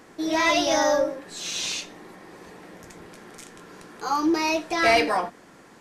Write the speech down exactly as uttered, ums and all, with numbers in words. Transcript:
E I O. Shh. Oh my God. Gabriel.